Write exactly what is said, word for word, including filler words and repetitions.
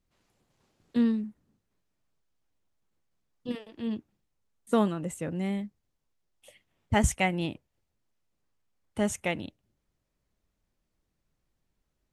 うん。うんうん。そうなんですよね。確かに。確かに。